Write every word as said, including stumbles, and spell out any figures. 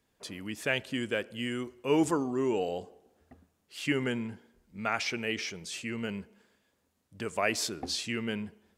We thank you that you overrule human machinations, human devices, human